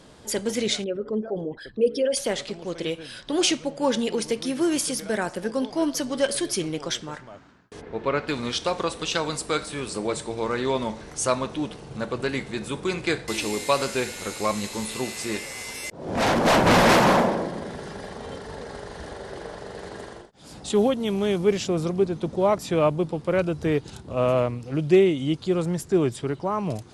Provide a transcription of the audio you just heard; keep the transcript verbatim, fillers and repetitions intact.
Це без рішення виконкому, м'які розтяжки котрі. Тому що по кожній ось такій вивісці збирати виконком – це буде суцільний кошмар. Оперативний штаб розпочав інспекцію з Заводського району. Саме тут, неподалік від зупинки, почали падати рекламні конструкції. Сьогодні ми вирішили зробити таку акцію, аби попередити е, людей, які розмістили цю рекламу.